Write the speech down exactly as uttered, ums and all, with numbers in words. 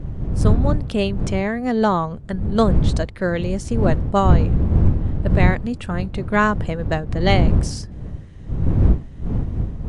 Someone came tearing along and lunged at Curly as he went by, apparently trying to grab him about the legs.